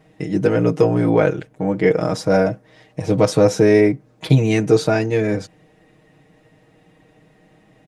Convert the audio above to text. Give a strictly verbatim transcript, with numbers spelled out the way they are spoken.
Y yo también lo tomo igual, como que, o sea, eso pasó hace quinientos años.